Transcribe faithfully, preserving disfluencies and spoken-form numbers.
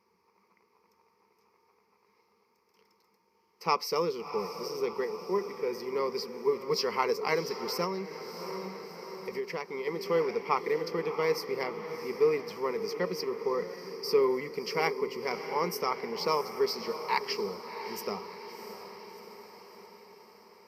Top sellers report. This is a great report because you know this what's your hottest items that you're selling. If you're tracking your inventory with a pocket inventory device, we have the ability to run a discrepancy report so you can track what you have on stock in your shelves versus your actual in stock.